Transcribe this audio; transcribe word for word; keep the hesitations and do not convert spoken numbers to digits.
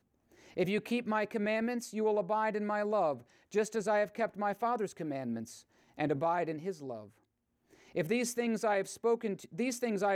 If you keep my commandments, you will abide in my love, just as I have kept my Father's commandments and abide in his love. If these things I have spoken to, these things I